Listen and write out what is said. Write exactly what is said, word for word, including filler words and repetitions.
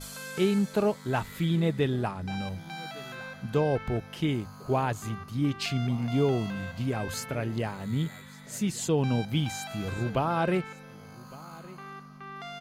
Entro la fine dell'anno, dopo che quasi dieci milioni di australiani si sono visti rubare